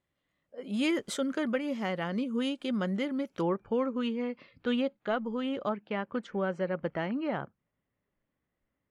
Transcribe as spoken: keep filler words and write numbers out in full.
ये सुनकर बड़ी हैरानी हुई कि मंदिर में तोड़फोड़ हुई है, तो ये कब हुई और क्या कुछ हुआ, ज़रा बताएंगे आप?